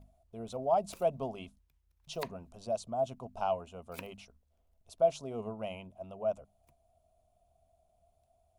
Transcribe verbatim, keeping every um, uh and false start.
There is a widespread belief children possess magical powers over nature, especially over rain and the weather.